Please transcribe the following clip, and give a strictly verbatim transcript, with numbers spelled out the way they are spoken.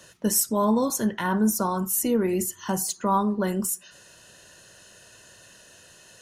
The Swallows and Amazons series has strong links